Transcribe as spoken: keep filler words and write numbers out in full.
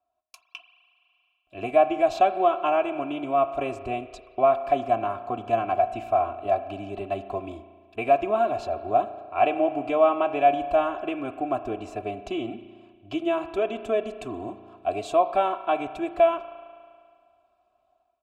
Rigathi Gachagua arari munini wa president wa kaigana kuringana na gatiba ya ngiri igĩrĩ na ikũmi. Rigathi wa Gachagua ari mũmbunge wa Mathira rita rimwe kuma twenty seventeen nginya twenty twenty-two agicoka agituĩka